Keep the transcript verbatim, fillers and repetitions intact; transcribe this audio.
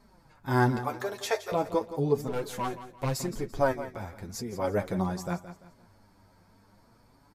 And I'm going to check that I've got all of the notes right by simply playing it back and see if I recognise that.